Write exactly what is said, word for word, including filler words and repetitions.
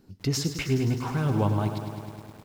He disappeared in the crowd while my